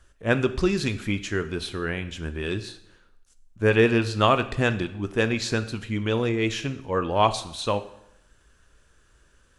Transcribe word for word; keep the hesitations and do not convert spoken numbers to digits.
And the pleasing feature of this arrangement is that it is not attended with any sense of humiliation or loss of self